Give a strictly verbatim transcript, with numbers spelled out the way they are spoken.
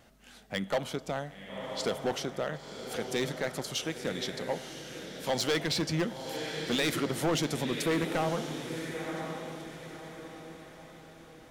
Henk Kamp zit daar, Stef Blok zit daar, Fred Teven kijkt wat verschrikt, ja die zit er ook. Frans Wekers zit hier, we leveren de voorzitter van de Tweede Kamer.